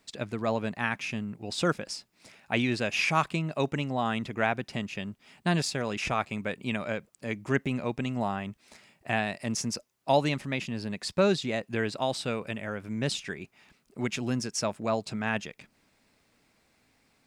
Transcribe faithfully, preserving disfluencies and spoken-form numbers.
of the relevant action will surface. I use a shocking opening line to grab attention, not necessarily shocking, but you know, a, a gripping opening line. Uh, and since all the information isn't exposed yet, there is also an air of mystery, which lends itself well to magic.